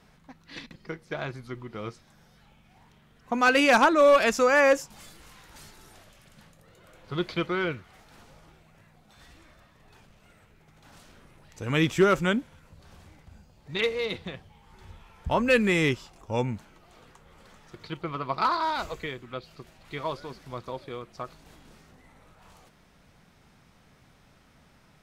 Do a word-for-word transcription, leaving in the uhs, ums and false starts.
Guck's ja, sieht so gut aus. Komm alle hier, hallo, S O S! So mit Knüppeln. Soll ich mal die Tür öffnen? Nee! Warum denn nicht? Komm. So Knüppeln wird einfach. Ah! Okay, du bleibst. Geh raus, los, du machst auf hier, zack.